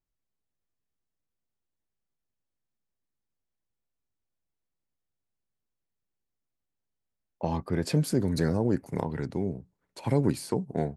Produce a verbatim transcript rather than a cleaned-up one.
아, 그래. 챔스 경쟁을 하고 있구나. 그래도 잘하고 있어. 어.